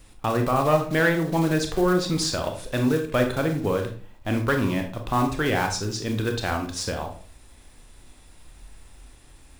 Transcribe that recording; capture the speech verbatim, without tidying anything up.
Ali Baba married a woman as poor as himself and lived by cutting wood and bringing it upon three asses into the town to sell.